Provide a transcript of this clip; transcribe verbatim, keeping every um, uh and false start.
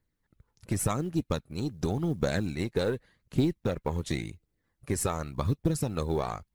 किसान की पत्नी दोनों बैल लेकर खेत पर पहुंची। किसान बहुत प्रसन्न हुआ।